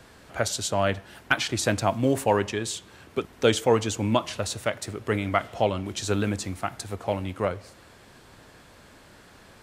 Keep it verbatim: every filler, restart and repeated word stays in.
pesticide actually sent out more foragers, but those foragers were much less effective at bringing back pollen, which is a limiting factor for colony growth.